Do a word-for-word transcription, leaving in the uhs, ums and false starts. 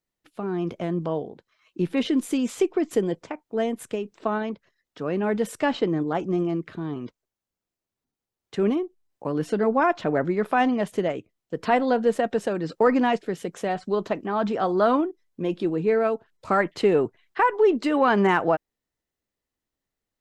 find, and bold. Efficiency, secrets in the tech landscape find. Join our discussion, enlightening and kind. Tune in or listen or watch, however you're finding us today. The title of this episode is Organized for Success, Will Technology Alone Make You a Hero? Part two. How'd we do on that one?